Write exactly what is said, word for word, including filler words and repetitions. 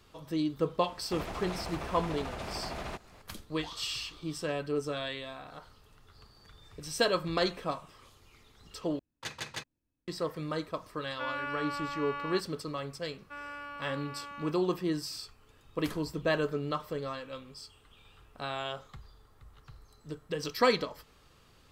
the the box of princely comeliness, which he said was a uh, it's a set of makeup tools. Yourself in makeup for an hour, it raises your charisma to nineteen, and with all of his what he calls the better than nothing items, uh, the, there's a trade-off.